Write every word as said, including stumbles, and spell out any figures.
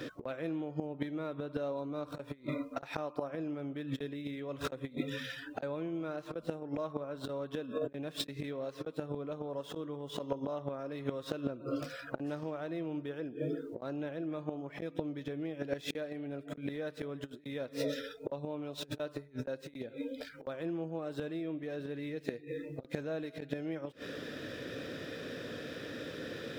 وعلمه بما بدا وما خفي أحاط علما بالجلي والخفي. أي ومما أثبته الله عز وجل لنفسه وأثبته له رسوله صلى الله عليه وسلم أنه عليم بعلم، وأن علمه محيط بجميع الأشياء من الكليات والجزئيات، وهو من صفاته الذاتية، وعلمه أزلي بأزليته، وكذلك جميع